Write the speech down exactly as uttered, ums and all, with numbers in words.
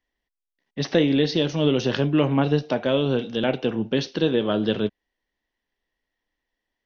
Esta iglesia es uno de los ejemplos más destacados del arte rupestre de Valderredicho.